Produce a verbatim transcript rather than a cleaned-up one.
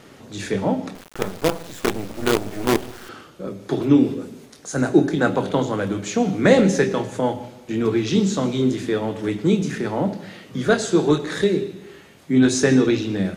différents, peu importe qu'ils soient d'une couleur ou d'une autre. Pour nous, ça n'a aucune importance dans l'adoption. Même cet enfant d'une origine sanguine différente ou ethnique différente, il va se recréer une scène originaire.